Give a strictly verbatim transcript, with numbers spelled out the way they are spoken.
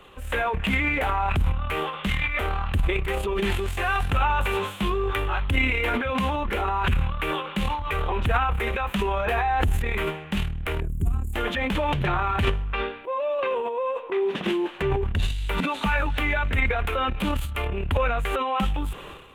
Céu guia, quem tem sorriso se abraça. Aqui é meu lugar, onde a vida floresce, fácil de encontrar. Oh, oh, oh, oh. No bairro que abriga tantos, um coração a